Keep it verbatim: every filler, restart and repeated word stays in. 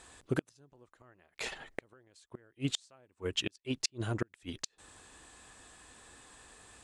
Look at the Temple of Karnak, covering a square each side of which is eighteen hundred feet.